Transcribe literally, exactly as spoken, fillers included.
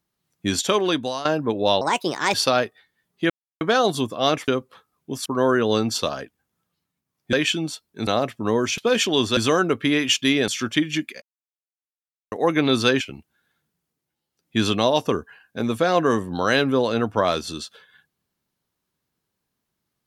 He is totally blind, but while lacking eyesight, he abounds with entrepreneurship, with entrepreneurial insight. His in entrepreneurship specialization has earned a P H D in strategic organization. He is an author and the founder of Moranville Enterprises,